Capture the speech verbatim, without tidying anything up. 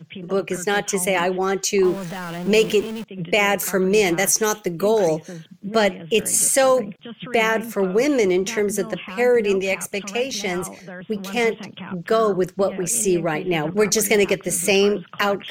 The book is not to say I want to make it bad for men. That's not the goal. But it's so bad for women in terms of the parity and the expectations. We can't go with what we see right now. We're just going to get the same outcome.